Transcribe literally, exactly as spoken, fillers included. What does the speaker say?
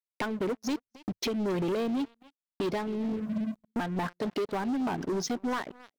tăng từ lúc zip trên mười để lên ý, thì đang bàn bạc tân kế toán với bản ừ xếp lại